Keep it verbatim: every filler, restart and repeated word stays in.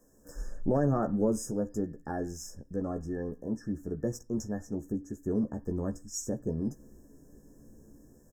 Lionheart was selected as the Nigerian entry for the Best International Feature Film at the ninety-second